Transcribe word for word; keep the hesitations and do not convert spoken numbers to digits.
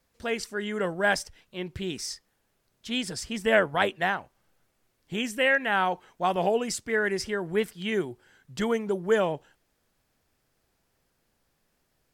place for you to rest in peace. Jesus, he's there right now. He's there now while the Holy Spirit is here with you doing the will